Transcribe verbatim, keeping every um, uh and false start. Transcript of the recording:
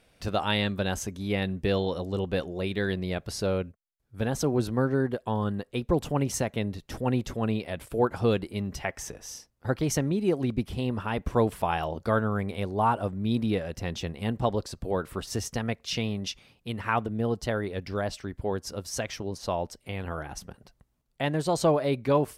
to the I Am Vanessa Guillen bill a little bit later in the episode. Vanessa was murdered on April twenty-second, twenty twenty at Fort Hood in Texas. Her case immediately became high profile, garnering a lot of media attention and public support for systemic change in how the military addressed reports of sexual assault and harassment. And there's also a GoFundMe